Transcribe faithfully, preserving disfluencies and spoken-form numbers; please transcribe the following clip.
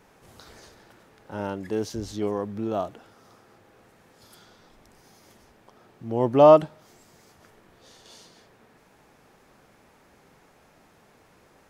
And this is your blood. More blood.